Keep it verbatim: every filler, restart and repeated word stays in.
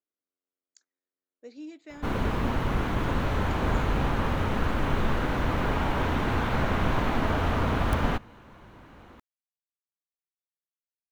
But he had found